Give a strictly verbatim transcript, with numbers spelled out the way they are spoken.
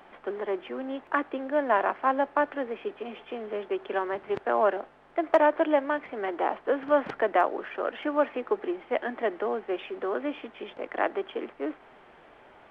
estul regiunii, atingând la rafală patruzeci și cinci cincizeci de kilometri pe oră. Temperaturile maxime de astăzi vor scădea ușor și vor fi cuprinse între douăzeci și douăzeci și cinci de grade Celsius